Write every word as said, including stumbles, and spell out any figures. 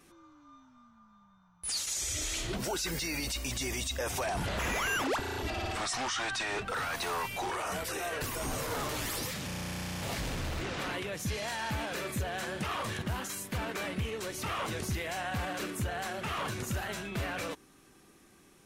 восемь девять и девять эф эм. Вы слушаете радио Куранты. Мое сердце остановилось, мое сердце замерло.